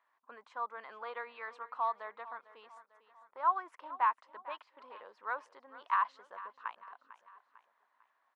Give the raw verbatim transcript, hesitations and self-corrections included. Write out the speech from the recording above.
When the children in later years recalled their different feasts, they always came back to the baked potatoes roasted in the ashes of the pine cones.